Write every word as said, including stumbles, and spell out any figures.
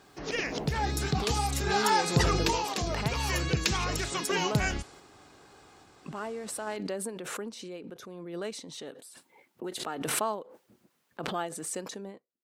This, to me, is one of the most impactful decisions we learn. By your side doesn't differentiate between relationships, which by default applies the sentiment